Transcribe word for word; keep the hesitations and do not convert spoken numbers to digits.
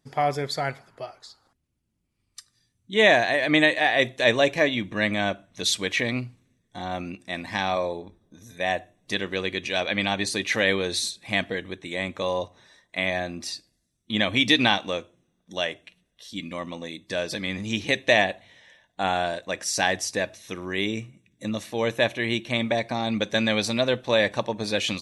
a positive sign for the Bucks. Yeah, I, I mean, I, I I like how you bring up the switching um, and how that did a really good job. I mean, obviously Trey was hampered with the ankle, and you know he did not look like he normally does. I mean, he hit that uh, like sidestep three in the fourth after he came back on, but then there was another play a couple possessions